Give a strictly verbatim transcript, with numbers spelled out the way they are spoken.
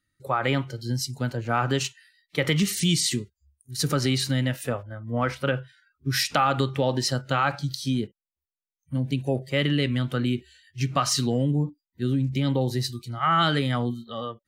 quarenta, duzentas e cinquenta jardas, que é até difícil você fazer isso na N F L, né? Mostra o estado atual desse ataque, que não tem qualquer elemento ali de passe longo. Eu entendo a ausência do Keenan Allen, a, a